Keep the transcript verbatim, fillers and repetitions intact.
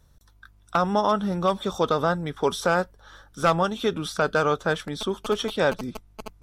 اما آن هنگام که خداوند میپرسد زمانی که دوستت در آتش میسوخت تو چه کردی؟